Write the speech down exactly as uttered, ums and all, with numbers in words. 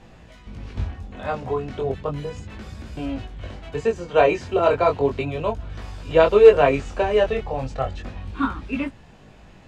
I am going to open this. Hmm. This is rice flour का coating, you know. या तो ये rice का है या तो ये cornstarch का है. हाँ, it is